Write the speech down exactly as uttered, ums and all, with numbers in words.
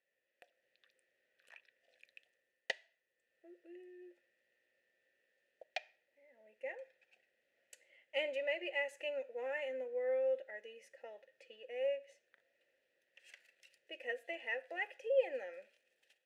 Ooh. There we go. And you may be asking, why in the world are these called tea eggs? Because they have black tea in them.